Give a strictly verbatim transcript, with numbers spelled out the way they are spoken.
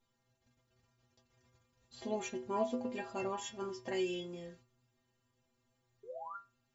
Слушать музыку для хорошего настроения.